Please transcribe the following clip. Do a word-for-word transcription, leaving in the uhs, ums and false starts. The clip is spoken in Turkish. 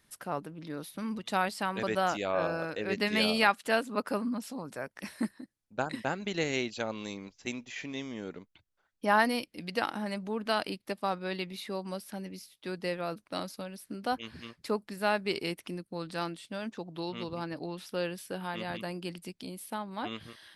kaldı biliyorsun. Bu çarşamba Evet da e, ya, evet ödemeyi ya. yapacağız. Bakalım nasıl olacak. Ben ben bile heyecanlıyım. Seni düşünemiyorum. Yani bir de hani burada ilk defa böyle bir şey olması hani bir stüdyo devraldıktan sonrasında Hı hı, çok güzel bir etkinlik olacağını düşünüyorum. Çok dolu hı dolu hı, hani uluslararası her hı hı, yerden gelecek insan var. hı hı.